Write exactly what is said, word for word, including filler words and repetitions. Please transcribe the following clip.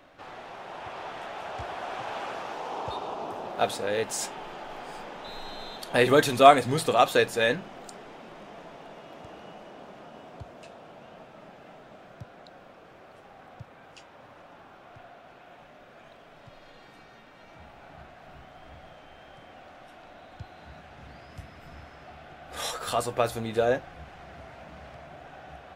Abseits. Ich wollte schon sagen, es muss doch abseits sein. Oh, krasser Pass von Vidal.